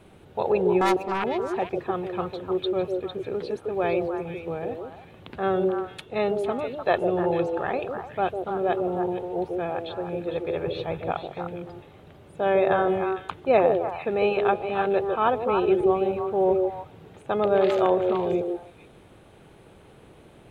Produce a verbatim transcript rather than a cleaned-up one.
what we knew as mammals had become comfortable to us because it was just the way things were. Um, and some of that normal was great, but some of that normal also actually needed a bit of a shake-up. And so, um, yeah, for me, I found that part of me is longing for some of those old familiar